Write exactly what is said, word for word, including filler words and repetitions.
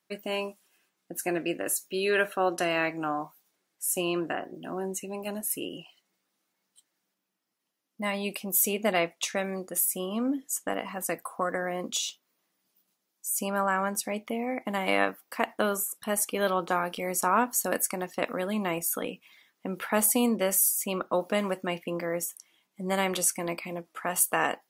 everything, it's going to be this beautiful diagonal seam that no one's even going to see. Now you can see that I've trimmed the seam so that it has a quarter inch seam allowance right there, and I have cut those pesky little dog ears off so it's going to fit really nicely. I'm pressing this seam open with my fingers, and then I'm just going to kind of press that